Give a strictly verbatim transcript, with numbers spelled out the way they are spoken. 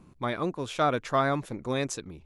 My uncle shot a triumphant glance at me.